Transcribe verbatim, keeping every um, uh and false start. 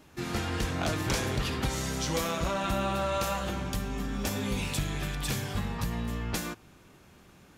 avec joie.